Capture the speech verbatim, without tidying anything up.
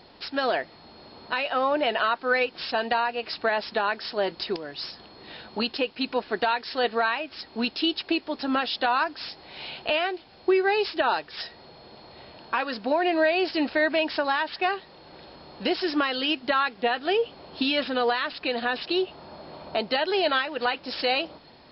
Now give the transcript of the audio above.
Miller. I own and operate Sundog Express Dog Sled Tours. We take people for dog sled rides, we teach people to mush dogs, and we race dogs. I was born and raised in Fairbanks, Alaska. This is my lead dog, Dudley. He is an Alaskan Husky. And Dudley and I would like to say,